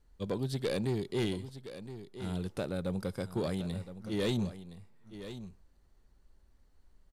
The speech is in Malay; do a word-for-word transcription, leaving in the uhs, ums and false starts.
Bapak aku cakap ada Eh aku cakap ada Eh ha, letaklah nama kakak aku Ain eh Eh Ain Eh Ain